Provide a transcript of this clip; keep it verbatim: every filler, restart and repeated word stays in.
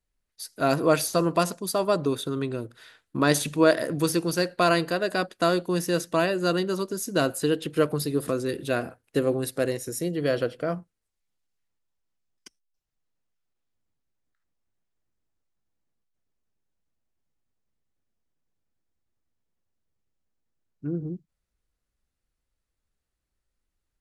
Ah, eu acho que só não passa por Salvador, se eu não me engano. Mas, tipo, é, você consegue parar em cada capital e conhecer as praias além das outras cidades. Você já, tipo, já conseguiu fazer, já teve alguma experiência assim de viajar de carro? Uhum.